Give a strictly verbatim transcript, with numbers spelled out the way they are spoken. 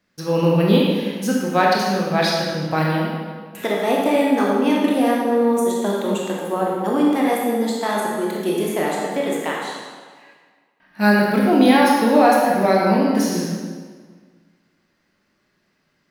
Взвълнувани за това, че сме във вашата компания. Здравейте, много ми е приятно, защото ще говорим много интересни неща, за които ти ти сега ще ти разкажа. А, на първо място аз предлагам да се